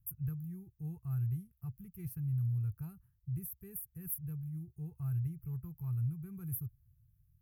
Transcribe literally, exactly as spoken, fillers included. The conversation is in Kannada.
S W O R D ಅಪ್ಲಿಕೇಶನ್ನಿನ ಮೂಲಕ DSpace S W O R D protocol ಅನ್ನು ಬೆಂಬಲಿಸುತ್ತದೆ.